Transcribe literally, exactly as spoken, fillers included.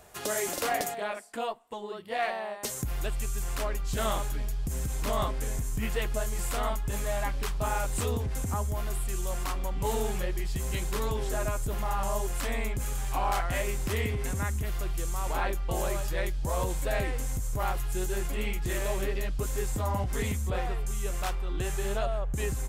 Spray tracks, got a cup full of gas. Let's get this party jumping, pumping. D J play me something that I can vibe to. I wanna see lil' mama move, maybe she can groove. Shout out to my whole team, R A D. And I can't forget my white boy, Jake Rose. Props to the D J, go ahead and put this on replay, cause we about to live it up. Bitch,